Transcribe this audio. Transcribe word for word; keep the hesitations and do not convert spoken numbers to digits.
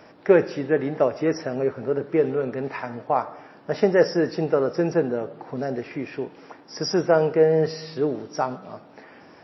各级的领导阶层有很多的辩论跟谈话。那现在是进到了真正的苦难的叙述，十四章跟十五章啊。